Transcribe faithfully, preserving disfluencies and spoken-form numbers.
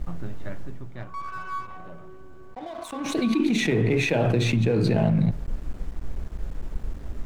Atın içerisinde çok yer. Ama sonuçta iki kişi eşya taşıyacağız yani.